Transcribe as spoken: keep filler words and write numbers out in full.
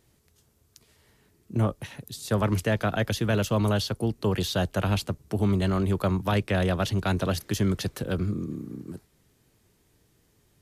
No se on varmasti aika, aika syvällä suomalaisessa kulttuurissa, että rahasta puhuminen on hiukan vaikeaa ja varsinkaan tällaiset kysymykset äm,